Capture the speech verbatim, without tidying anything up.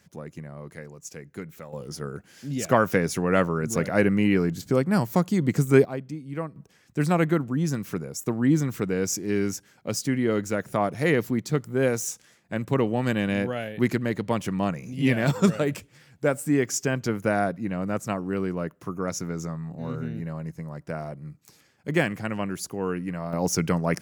like, you know, okay, let's take Goodfellas or yeah. Scarface or whatever. It's right. like I'd immediately just be like, no, fuck you, because the idea you don't. There's not a good reason for this. The reason for this is a studio exec thought, hey, if we took this and put a woman in it, right. we could make a bunch of money. Yeah, you know, right. like. That's the extent of that, you know, and that's not really like progressivism or, mm-hmm. you know, anything like that. And again, kind of underscore, you know, I also don't like